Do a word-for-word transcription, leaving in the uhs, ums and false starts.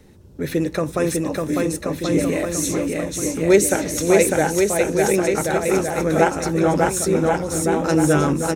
within the confines, within the confines, confines, yes, yes, we're satisfied that, we're satisfied that, and um,